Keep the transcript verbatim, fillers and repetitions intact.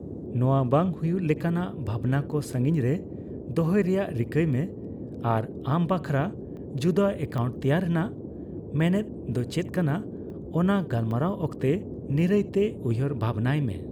ᱱᱚᱣᱟ ᱵᱟᱝ ᱦᱩᱭᱩᱜ ᱞᱮᱠᱟᱱᱟᱜ ᱵᱷᱟᱵᱽᱱᱟ ᱠᱚ ᱥᱟᱹᱜᱤᱧ ᱨᱮ ᱫᱚᱦᱚᱭ ᱨᱮᱭᱟᱜ ᱨᱤᱠᱟᱹᱭ ᱢᱮ ᱟᱨ ᱟᱢ ᱵᱟᱠᱷᱨᱟ ᱡᱩᱫᱟᱹ ᱮᱠᱟᱣᱩᱱᱴ ᱛᱮᱭᱟᱨ ᱨᱮᱱᱟᱜ ᱢᱮᱱᱮᱫ ᱫᱚ ᱪᱮᱫ ᱠᱟᱱᱟ ᱚᱱᱟ ᱜᱟᱞᱢᱟᱨᱟᱣ ᱚᱠᱛᱮ ᱱᱤᱨᱟᱹᱭ ᱛᱮ ᱩᱭᱦᱟᱹᱨ ᱵᱷᱟᱵᱽᱱᱟᱭ ᱢᱮ ᱾